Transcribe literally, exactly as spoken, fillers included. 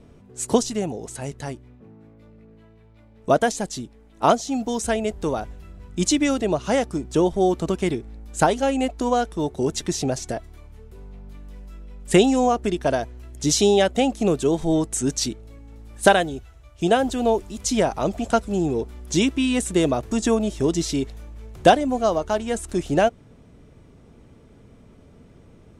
少しでも抑えたい。私たち安心防災ネットはいちびょうでも早く情報を届ける災害ネットワークを構築しました。専用アプリから地震や天気の情報を通知、さらに避難所の位置や安否確認を ジーピーエス でマップ上に表示し、誰もが分かりやすく避難